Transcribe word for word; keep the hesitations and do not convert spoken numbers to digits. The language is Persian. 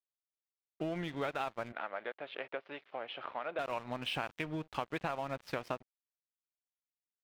او میگوید اولین عملیاتش احداث یک فاحشه‌خانه در آلمان شرقی بود تا بتواند سیاست